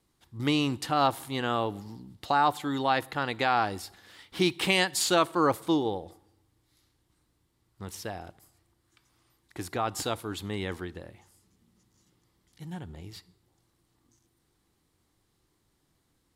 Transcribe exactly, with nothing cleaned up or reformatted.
mean, tough, you know, plow through life kind of guys. He can't suffer a fool. That's sad, because God suffers me every day. Isn't that amazing?